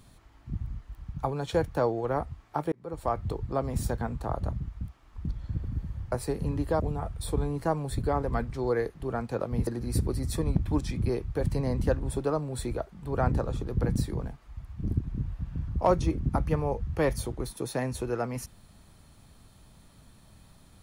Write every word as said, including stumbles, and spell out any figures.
A una certa ora avrebbero fatto la messa cantata. La frase indicava una solennità musicale maggiore durante la messa e le disposizioni liturgiche pertinenti all'uso della musica durante la celebrazione. Oggi abbiamo perso questo senso della messa